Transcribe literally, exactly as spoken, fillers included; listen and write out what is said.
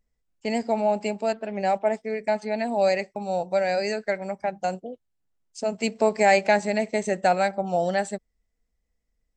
¿Tienes como un tiempo determinado para escribir canciones o eres como, bueno, he oído que algunos cantantes son tipo que hay canciones que se tardan como una semana?